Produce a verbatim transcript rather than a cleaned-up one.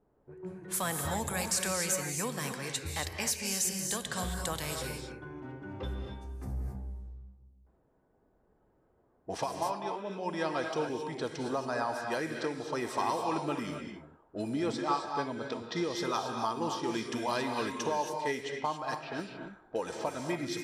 Find more great stories in your language at s b s dot com dot a u. Mo fa maoni o mo ria ngai tolu pita tulanga ya fia i tau mo fai fa o le mali. O mio se a penga ma tau tio se la o malo si o le tuai o le twelve K Pump Action o le whanamiri